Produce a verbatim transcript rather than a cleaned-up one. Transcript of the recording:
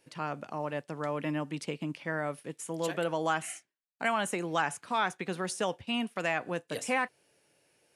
tub out at the road and it'll be taken care of. It's a little Check. bit of a less, I don't want to say less cost because we're still paying for that with the yes. tax.